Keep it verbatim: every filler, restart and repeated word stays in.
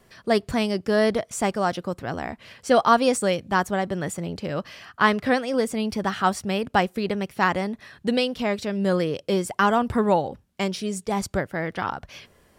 like playing a good psychological thriller. So obviously, that's what I've been listening to. I'm currently listening to The Housemaid by Freida McFadden. The main character, Millie, is out on parole and she's desperate for a job.